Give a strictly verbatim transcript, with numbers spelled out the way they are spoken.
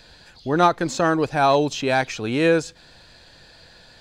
We're not concerned with how old she actually is.